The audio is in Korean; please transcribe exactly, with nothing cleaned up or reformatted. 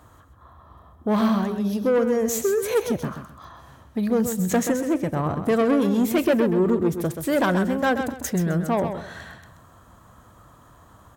와, 이거는 신세계다. 이건 진짜 신세계다. 내가 왜 이 세계를 모르고 있었지? 라는 생각이 딱 들면서